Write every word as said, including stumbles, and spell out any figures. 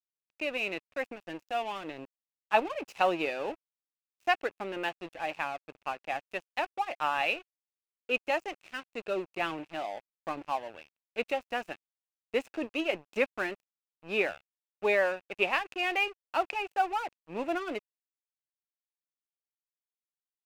Thanksgiving, it's Christmas, and so on. And I want to tell you, separate from the message I have for the podcast, just F Y I, it doesn't have to go downhill from Halloween. It just doesn't. This could be a different year where if you have candy, okay, so what? Moving on. It's